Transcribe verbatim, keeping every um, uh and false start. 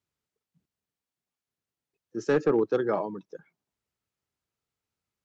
تسافر وترجع اه مرتاح.